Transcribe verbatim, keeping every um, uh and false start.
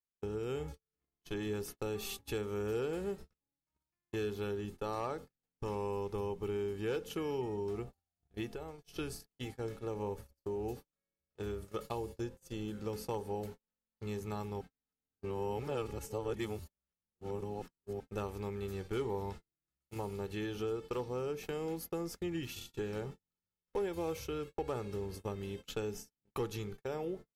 Czy jesteście wy? Jeżeli tak, to dobry wieczór. Witam wszystkich enklawowców w audycji losową nieznaną. Dawno mnie nie było. Mam nadzieję, że trochę się stęskniliście, ponieważ pobędę z wami przez godzinkę